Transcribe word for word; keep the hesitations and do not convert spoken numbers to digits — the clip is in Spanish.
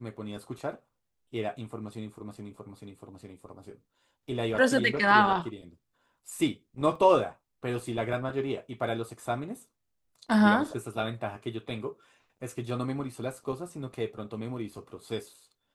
me ponía a escuchar y era información, información, información, información, información. Y la iba Pero se te adquiriendo, adquiriendo, quedaba. adquiriendo. Sí, no toda, pero sí la gran mayoría. Y para los exámenes, digamos Ajá. que esta es la ventaja que yo tengo, es que yo no memorizo las cosas, sino que de pronto memorizo procesos.